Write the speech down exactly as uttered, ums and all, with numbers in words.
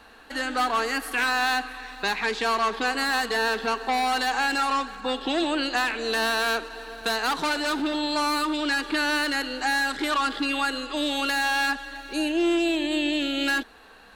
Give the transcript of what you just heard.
أدبر يسعى فحشر فنادى فقال أنا ربكم الأعلى فأخذه الله نكال الآخرة والأولى إن